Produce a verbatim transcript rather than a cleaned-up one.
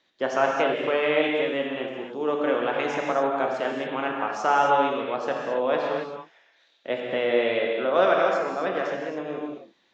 Ya sabes que él fue el que en el futuro creó la agencia para buscarse a él mismo en el pasado y luego hacer todo eso. Este, luego de ver la segunda vez ya se entiende muy,